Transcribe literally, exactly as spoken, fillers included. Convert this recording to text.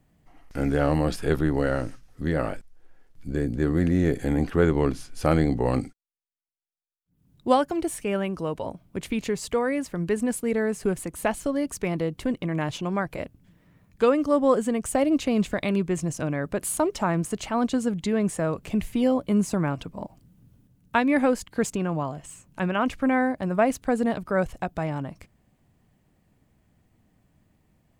and they're almost everywhere we are at. They, they're really an incredible sounding board. Welcome to Scaling Global, which features stories from business leaders who have successfully expanded to an international market. Going global is an exciting change for any business owner, but sometimes the challenges of doing so can feel insurmountable. I'm your host, Christina Wallace. I'm an entrepreneur and the Vice President of Growth at Bionic.